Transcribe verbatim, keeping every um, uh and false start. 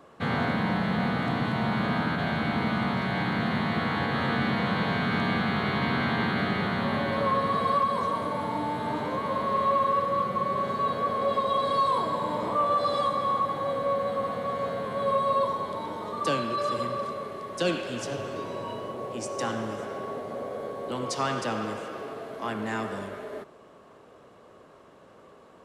Don't look for him. Don't, Peter. He's done with. Long time done with. I'm now, though.